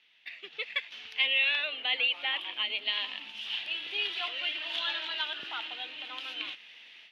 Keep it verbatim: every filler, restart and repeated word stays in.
Ano ang balita sa kanila? Hindi, hindi ako pwede kumuha ng malaki ng papagalit ka na ako ng